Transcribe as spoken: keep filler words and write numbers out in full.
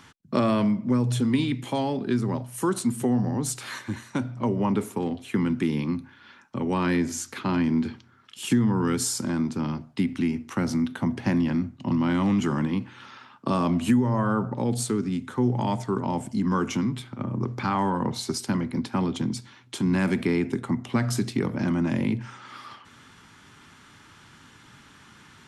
Um, well, to me, Paul is, well, first and foremost, a wonderful human being, a wise, kind, humorous, and uh, deeply present companion on my own journey. Um, you are also the co-author of Emergent, uh, The Power of Systemic Intelligence to Navigate the Complexity of M and A.